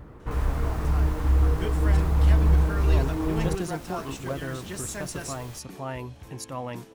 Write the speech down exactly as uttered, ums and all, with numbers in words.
Just as important, whether for specifying, supplying, installing,